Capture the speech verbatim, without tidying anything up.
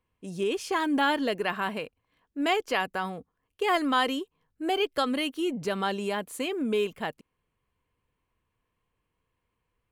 یہ شاندار لگ رہا ہے! میں چاہتا ہوں کہ الماری میرے کمرے کی جمالیات سے میل کھاتی